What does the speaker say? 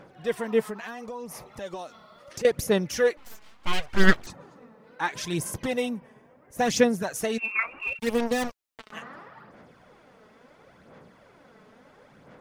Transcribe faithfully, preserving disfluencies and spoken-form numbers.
different different angles. They've got tips and tricks. Actually spinning sessions that say giving them.